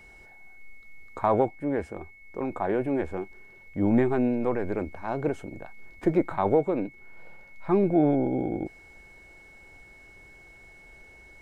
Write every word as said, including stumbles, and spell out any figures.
가곡 중에서 또는 가요 중에서 유명한 노래들은 다 그렇습니다. 특히 가곡은 한국